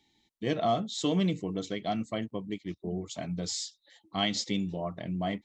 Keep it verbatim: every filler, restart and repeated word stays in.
There are so many folders like unfiled public reports and this Einstein bot and my